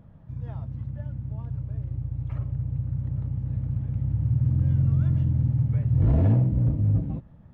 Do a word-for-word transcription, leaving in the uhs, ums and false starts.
Yeah, she stands wide to me.